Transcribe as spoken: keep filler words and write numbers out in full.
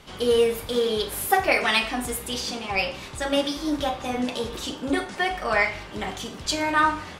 is a sucker when it comes to stationery. So maybe you can get them a cute notebook or, you know, a cute journal.